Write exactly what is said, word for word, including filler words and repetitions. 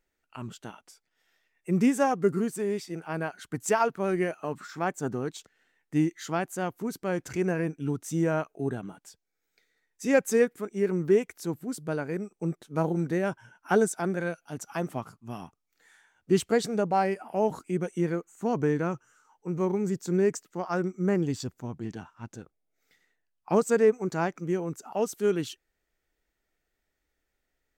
am Start. In dieser begrüße ich in einer Spezialfolge auf Schweizerdeutsch die Schweizer Fußballtrainerin Lucia Odermatt. Sie erzählt von ihrem Weg zur Fußballerin und warum der alles andere als einfach war. Wir sprechen dabei auch über ihre Vorbilder und warum sie zunächst vor allem männliche Vorbilder hatte. Außerdem unterhalten wir uns ausführlich